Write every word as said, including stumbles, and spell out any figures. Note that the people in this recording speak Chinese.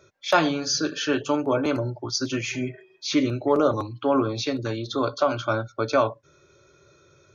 善因寺是中国内蒙古自治区锡林郭勒盟多伦县的一座藏传佛教